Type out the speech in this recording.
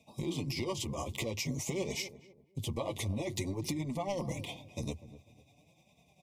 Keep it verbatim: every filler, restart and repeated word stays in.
isn't just about catching fish. It's about connecting with the environment and the